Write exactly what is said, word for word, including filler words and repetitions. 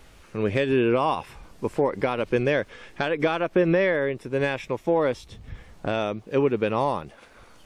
when we headed it off before it got up in there. Had it got up in there into the National Forest, um, it would have been on.